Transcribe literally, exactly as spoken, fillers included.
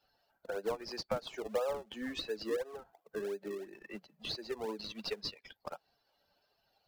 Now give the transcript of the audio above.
euh, dans les espaces urbains du seizième, euh, des, du seizième au dix-huitième siècle. Voilà.